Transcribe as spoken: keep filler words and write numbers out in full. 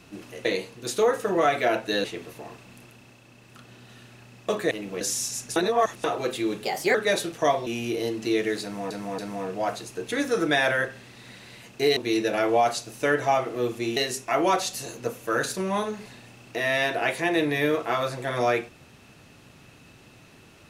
Okay, the story for why I got this shape or form. Okay, anyways, I know it's not what you would guess. Your guess would probably be in theaters and one and one and one watches. The truth of the matter is be that I watched the third Hobbit movie. Is I watched the first one, and I kind of knew I wasn't gonna like